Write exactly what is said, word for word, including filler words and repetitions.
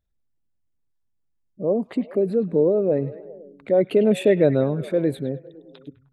Oh, que coisa boa, velho. Porque aqui não chega não, infelizmente.